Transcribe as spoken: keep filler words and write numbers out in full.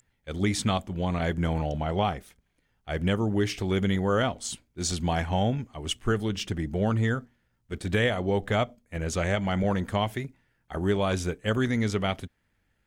at least not the one I've known all my life. I've never wished to live anywhere else. This is my home. I was privileged to be born here, but today I woke up, and as I have my morning coffee, I realized that everything is about to